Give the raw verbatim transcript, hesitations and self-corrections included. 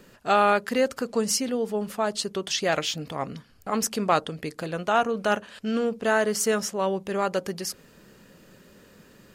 Cred că Consiliul vom face totuși iarăși în toamnă. Am schimbat un pic calendarul, dar nu prea are sens la o perioadă atât de